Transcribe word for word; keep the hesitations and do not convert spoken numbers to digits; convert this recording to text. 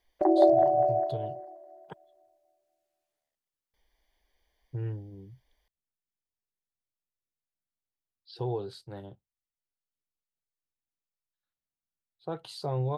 ですね、本当に。うんうん。そうですね。さきさんは